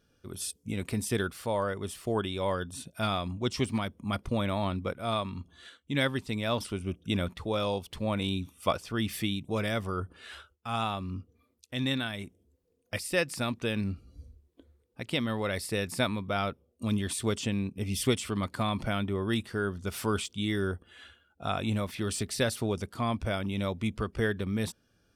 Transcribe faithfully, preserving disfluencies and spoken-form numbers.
it was, you know, considered far. It was forty yards, um, which was my, my point on. But, um, you know, everything else was, you know, twelve, twenty, three feet, whatever. Um, and then I, I said something, I can't remember what I said, something about when you're switching, if you switch from a compound to a recurve the first year, uh, you know, if you're successful with a compound, you know, be prepared to miss